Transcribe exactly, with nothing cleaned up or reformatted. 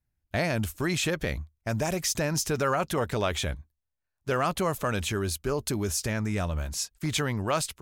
And free shipping, and that extends to their outdoor collection. Their outdoor furniture is built to withstand the elements, featuring rust